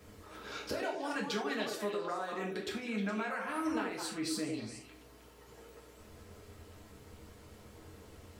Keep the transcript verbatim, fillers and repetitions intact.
They don't want to join us for the ride in between, no matter how nice we seem.